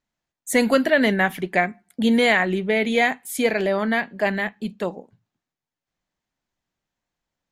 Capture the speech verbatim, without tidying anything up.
Se encuentran en África: Guinea, Liberia, Sierra Leona, Ghana y Togo.